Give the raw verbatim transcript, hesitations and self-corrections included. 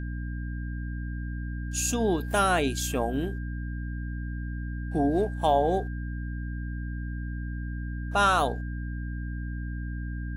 树袋熊、狐猴、豹。